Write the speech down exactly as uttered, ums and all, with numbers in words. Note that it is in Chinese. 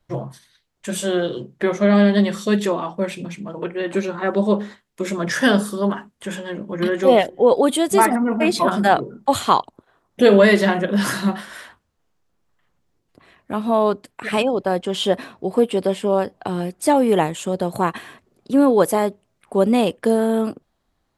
就是比如说让让让你喝酒啊或者什么什么的，我觉得就是还有包括不是什么劝喝嘛，就是那种我觉得就对，我我觉得这种非外相对会好常的很多。不好。对，我也这样觉得。然后还有的就是，我会觉得说，呃，教育来说的话，因为我在国内跟